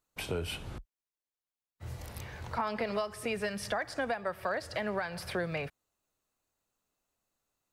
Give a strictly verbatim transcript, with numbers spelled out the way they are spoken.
Conch and Wilkes season starts November first and runs through May first.